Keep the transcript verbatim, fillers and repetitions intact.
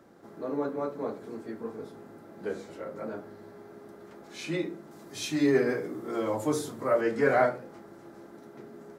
Dar numai de matematică, să nu fie profesor. Deci așa, da. da. Și, și uh, a fost supravegherea